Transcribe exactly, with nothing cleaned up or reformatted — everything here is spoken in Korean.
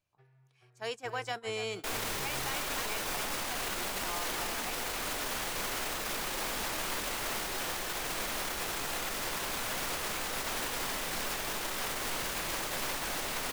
저희 제과점은